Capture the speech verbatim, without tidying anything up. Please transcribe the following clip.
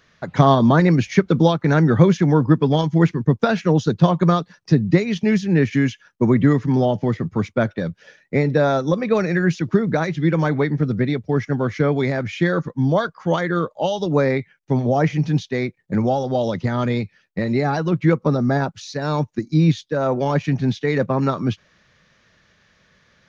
My name is Chip the Block, and I'm your host, and we're a group of law enforcement professionals that talk about today's news and issues, but we do it from a law enforcement perspective. And uh, let me go and introduce the crew. Guys, if you don't mind waiting for the video portion of our show, we have Sheriff Mark Kreider all the way from Washington State and Walla Walla County. And yeah, I looked you up on the map, south, the east, uh, Washington State, if I'm not mistaken.